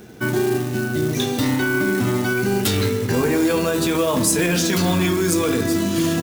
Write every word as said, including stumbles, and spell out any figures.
Говорил я в ночевал, все ж чему не вызволить.